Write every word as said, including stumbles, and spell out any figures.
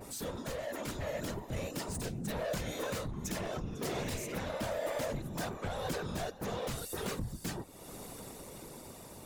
So many, many things to tell you. Tell me it's life, my brother, let go.